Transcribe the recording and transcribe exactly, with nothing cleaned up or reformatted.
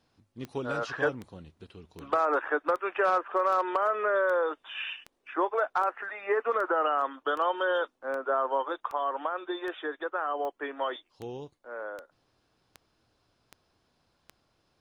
این کلا چیکار خد... میکنید به طور کلی؟ بله خدمتتون که عرض کنم من شغل اصلی یه دونه دارم به نام در واقع کارمند یه شرکت هواپیمایی. خب